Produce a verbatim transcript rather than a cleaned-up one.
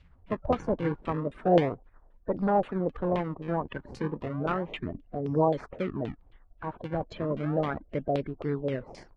or possibly from the fall, but more from the prolonged want of suitable nourishment and wise treatment. After that terrible night, the baby grew worse.